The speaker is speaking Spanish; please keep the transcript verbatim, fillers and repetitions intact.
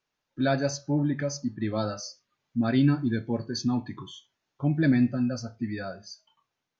Playas públicas y privadas, marina y deportes náuticos, complementan las actividades.